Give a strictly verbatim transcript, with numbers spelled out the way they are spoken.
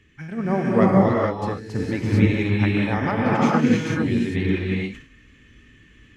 I don't know who I want to, to make the media impact right now. I'm not really sure if it's really big.